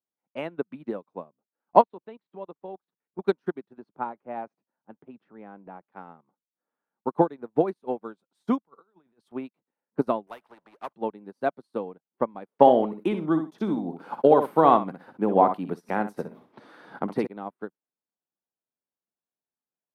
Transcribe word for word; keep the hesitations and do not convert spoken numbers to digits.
and the B-Dale Club. Also, thanks to all the folks who contribute to this podcast on patreon dot com. Recording the voiceovers super early this week because I'll likely be uploading this episode from my phone en route to or from Milwaukee, Wisconsin. I'm taking off for